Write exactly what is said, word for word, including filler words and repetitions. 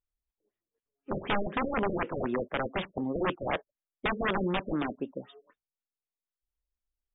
La forma obligatòria per a aquesta modalitat és la de matemàtiques.